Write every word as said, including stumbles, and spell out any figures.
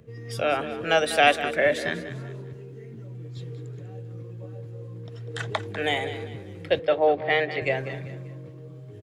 So another size comparison. And then put the whole pen together.